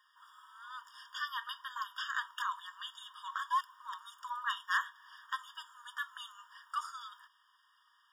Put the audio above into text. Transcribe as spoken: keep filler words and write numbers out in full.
ถ้างั้นไม่เป็นไรถ้าอันเก่ายังไม่ดีพอก็ได้หมอมีตัวใหม่นะอันนี้เป็นวิตามินก็คือ